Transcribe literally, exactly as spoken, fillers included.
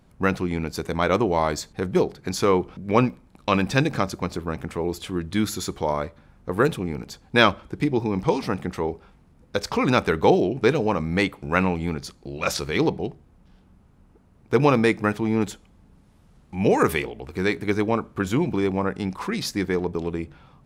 rental units that they might otherwise have built. And so one unintended consequence of rent control is to reduce the supply of rental units. Now, the people who impose rent control, that's clearly not their goal. They don't want to make rental units less available. They want to make rental units more available because they, because they want to, presumably they want to increase the availability